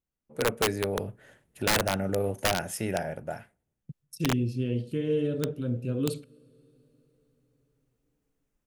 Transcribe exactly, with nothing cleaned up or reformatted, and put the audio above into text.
pero pues yo, yo la verdad no lo veo tan así, la verdad. Sí, sí, hay que replantear los